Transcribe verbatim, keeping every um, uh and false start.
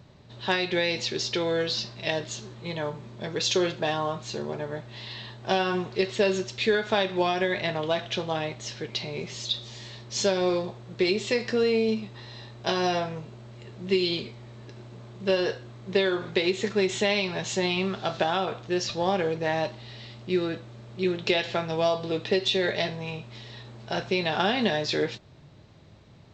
hydrates, restores, adds, you know, restores balance or whatever. Um, it says it's purified water and electrolytes for taste. So basically, um, the the they're basically saying the same about this water that you would you would get from the Well Blue Pitcher and the Athena Ionizer.